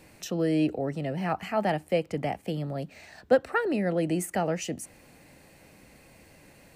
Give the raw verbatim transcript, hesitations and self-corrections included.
or, you know, how, how that affected that family. But primarily these scholarships